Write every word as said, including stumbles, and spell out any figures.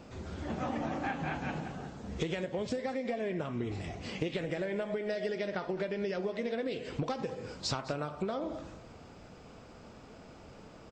ඒ කියන්නේ පොන්සේකාගෙන් ගැලවෙන්න හම්බෙන්නේ නැහැ. ඒ කියන්නේ ගැලවෙන්න හම්බෙන්නේ නැහැ කියලා කියන්නේ කකුල් කැඩෙන්න යවුවා කියන එක නෙමෙයි. මොකද්ද? සටනක් නම්